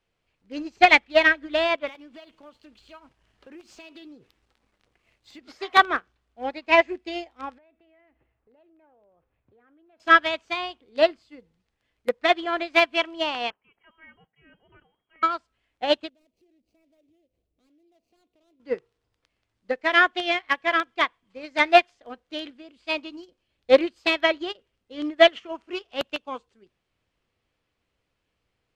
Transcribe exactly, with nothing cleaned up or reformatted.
bénissait la pierre angulaire de la nouvelle construction rue Saint-Denis. Subséquemment, ont été ajoutées en vingt et un l'aile nord et en mille neuf cent vingt-cinq l'aile sud. Le pavillon des infirmières a été bâti rue Saint-Vallier en mille neuf cent trente-deux. De quarante et un à quarante-quatre, des annexes ont été élevées rue Saint-Denis et rue de Saint-Vallier et une nouvelle chaufferie a été construite.